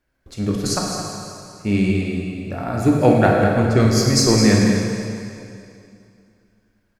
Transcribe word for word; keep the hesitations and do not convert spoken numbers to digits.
trình độ xuất sắc thì đã giúp ông đạt được huân chương Smithsonian.